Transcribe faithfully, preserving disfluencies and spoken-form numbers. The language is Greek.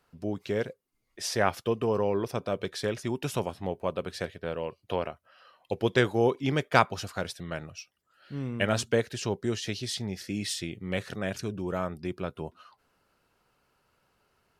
Booker σε αυτόν τον ρόλο θα τα απεξέλθει ούτε στο βαθμό που ανταπεξέρχεται τώρα. Οπότε εγώ είμαι κάπως ευχαριστημένος. Mm. Ένας παίκτης ο οποίος έχει συνηθίσει μέχρι να έρθει ο Durant δίπλα του